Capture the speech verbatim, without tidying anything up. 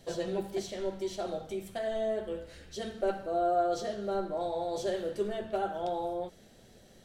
J'aime mon petit chien, mon petit chat, mon petit frère. J'aime papa, j'aime maman, j'aime tous mes parents.